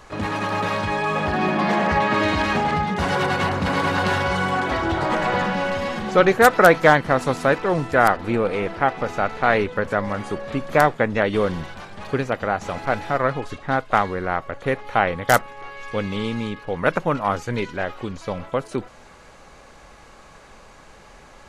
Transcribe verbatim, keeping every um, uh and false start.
สวัสดีครับรายการข่าวสดสายตรงจาก วี โอ เอ ภาคภาษาไทยประจำวันศุกร์ที่เก้ากันยายนพุทธศักราชสองพันห้าร้อยหกสิบห้าตามเวลาประเทศไทยนะครับวันนี้มีผมรัตพลอ่อนสนิทและคุณทรงพจน์สุข